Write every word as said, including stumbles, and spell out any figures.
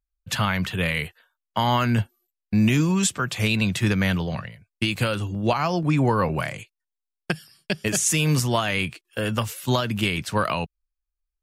time today on news pertaining to The Mandalorian, because while we were away, it seems like uh, the floodgates were open.